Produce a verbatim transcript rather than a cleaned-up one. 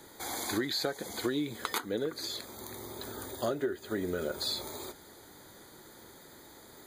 Three second, three minutes, under three minutes.